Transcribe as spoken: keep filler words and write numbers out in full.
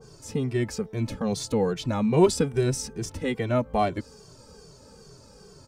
sixteen gigs of internal storage. Now most of this is taken up by the